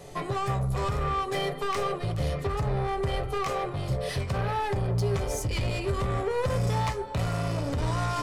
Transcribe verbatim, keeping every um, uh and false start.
More for me, for me, for me, for me. I need to see you.